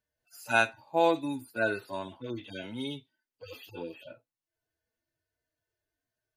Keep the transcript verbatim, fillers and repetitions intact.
صدها دوست در رسانه‌های جمعی داشته باشد.